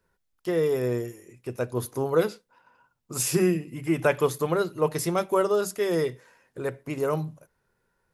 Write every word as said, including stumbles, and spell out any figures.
que, que te acostumbres. Sí, y que te acostumbres. Lo que sí me acuerdo es que le pidieron